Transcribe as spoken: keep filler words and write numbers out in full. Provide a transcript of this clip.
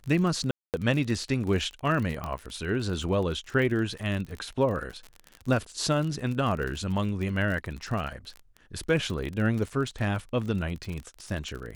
They must know that many distinguished army officers, as well as traders and explorers, left sons and daughters among the American tribes, especially during the first half of the nineteenth century.